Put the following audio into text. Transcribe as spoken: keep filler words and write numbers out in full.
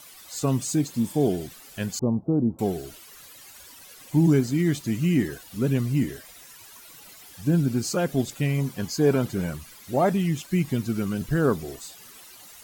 some sixty-fold, and some thirty-fold. Who has ears to hear, let him hear. Then the disciples came and said unto him, Why do you speak unto them in parables?